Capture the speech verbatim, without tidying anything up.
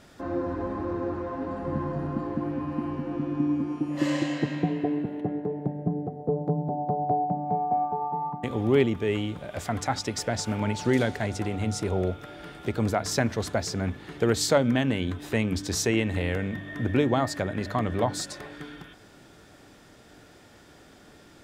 It will really be a fantastic specimen when it's relocated in Hinsey Hall, becomes that central specimen. There are so many things to see in here, and the blue whale skeleton is kind of lost